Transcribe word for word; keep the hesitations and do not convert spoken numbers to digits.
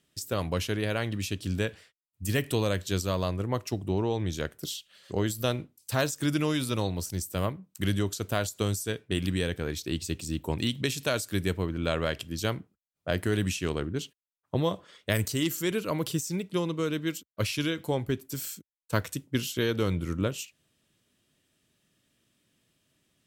istemem. Başarıyı herhangi bir şekilde direkt olarak cezalandırmak çok doğru olmayacaktır. O yüzden ters gridin o yüzden olmasını istemem. Grid yoksa ters dönse belli bir yere kadar işte ilk sekiz, ilk on, ilk beşi ters grid yapabilirler belki diyeceğim. Belki öyle bir şey olabilir. Ama yani keyif verir ama kesinlikle onu böyle bir aşırı kompetitif, taktik bir şeye döndürürler.